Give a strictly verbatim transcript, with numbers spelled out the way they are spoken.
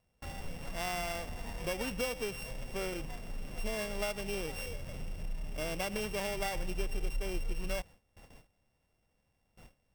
Uh, but we built this for ten, eleven years. And that means a whole lot when you get to the stage, because you know